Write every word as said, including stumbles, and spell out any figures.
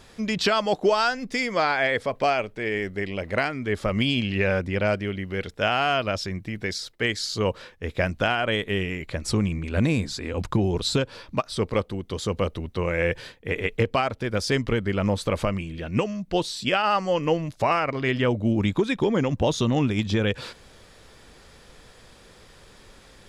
Diciamo quanti, ma eh, fa parte della grande famiglia di Radio Libertà, la sentite spesso eh, cantare eh, canzoni in milanese, of course, ma soprattutto, soprattutto è, è, è parte da sempre della nostra famiglia. Non possiamo non farle gli auguri, così come non posso non leggere